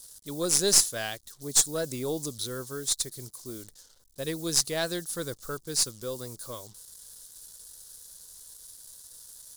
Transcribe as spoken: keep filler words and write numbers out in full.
It was this fact which led the old observers to conclude that it was gathered for the purpose of building comb.